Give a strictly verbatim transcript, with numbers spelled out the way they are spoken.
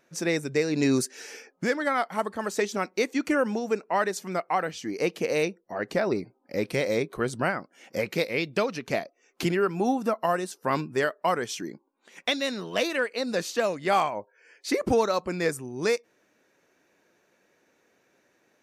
Today is the daily news. Then we're going to have a conversation on if you can remove an artist from the artistry, a k a. R. Kelly, a k a. Chris Brown, a k a. Doja Cat. Can you remove the artist from their artistry? And then later in the show, y'all, she pulled up in this lit